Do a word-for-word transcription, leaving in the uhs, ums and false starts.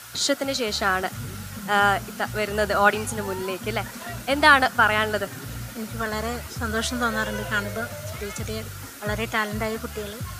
വർഷത്തിന് ശേഷമാണ് വരുന്നത് ഓഡിയൻസിന് മുന്നിലേക്ക് അല്ലേ? എന്താണ് പറയാനുള്ളത്? എനിക്ക് വളരെ സന്തോഷം തോന്നാറുണ്ട് കാണുമ്പോൾ. ചെറിയ ചെറിയ വളരെ ടാലൻ്റായ കുട്ടികൾ